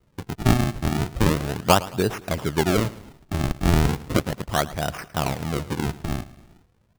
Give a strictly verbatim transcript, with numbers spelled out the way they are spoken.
Watch this as a video, put that podcast out in the video.